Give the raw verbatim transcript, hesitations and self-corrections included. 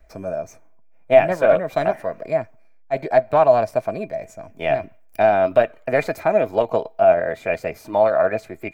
some of those. Yeah, I never, so, I never signed uh, up for it, but yeah. I do, I bought a lot of stuff on eBay, so. Yeah. yeah. Um, but there's a ton of local, or should I say, smaller artists we feature